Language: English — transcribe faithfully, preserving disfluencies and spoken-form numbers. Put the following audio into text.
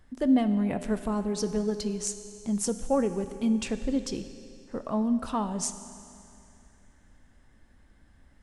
the memory of her father's abilities, and supported with intrepidity her own cause.